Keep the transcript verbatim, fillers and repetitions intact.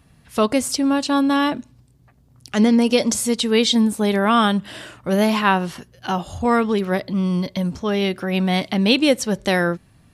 focus too much on that. And then they get into situations later on where they have a horribly written employee agreement, and maybe it's with their